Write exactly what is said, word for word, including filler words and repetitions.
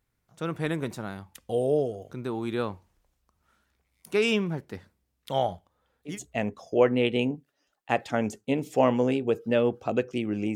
저는 배는 괜찮아요. 오. 근데 오히려 게임 할 때. 어. And coordinating at times informally with no publicly released